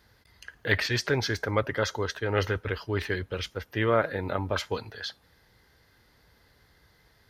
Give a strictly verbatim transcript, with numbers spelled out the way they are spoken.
Existen sistemáticas cuestiones de prejuicio y perspectiva en ambas fuentes.